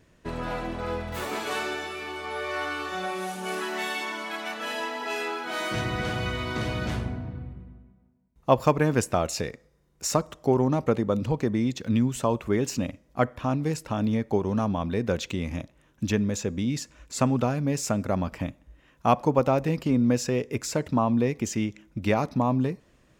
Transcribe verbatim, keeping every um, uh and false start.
अब खबरें विस्तार से। सख्त कोरोना प्रतिबंधों के बीच न्यू साउथ वेल्स ने अट्ठानवे स्थानीय कोरोना मामले दर्ज किए हैं, जिनमें से बीस समुदाय में संक्रामक हैं। आपको बता दें कि इनमें से इकसठ मामले किसी ज्ञात मामले